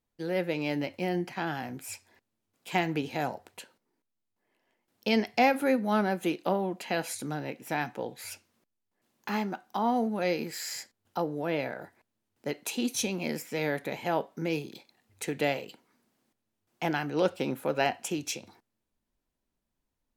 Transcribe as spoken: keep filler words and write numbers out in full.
living in the end times can be helped. In every one of the Old Testament examples, I'm always aware that teaching is there to help me today, and I'm looking for that teaching.